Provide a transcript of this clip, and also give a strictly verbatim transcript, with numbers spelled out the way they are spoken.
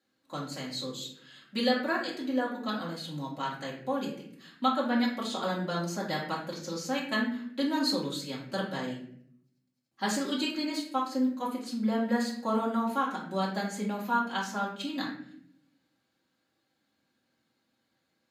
konsensus. Bila peran itu dilakukan oleh semua partai politik, maka banyak persoalan bangsa dapat terselesaikan dengan solusi yang terbaik. Hasil uji klinis vaksin covid sembilan belas CoronaVac buatan Sinovac asal Cina